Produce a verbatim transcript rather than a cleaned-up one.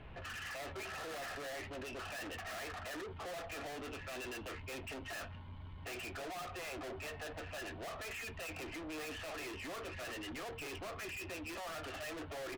Every court drags with a defendant, right? Every court can hold a defendant in, in contempt. They can go out there and go get that defendant. What makes you think if you believe somebody is your defendant in your case, what makes you think you don't have the same authority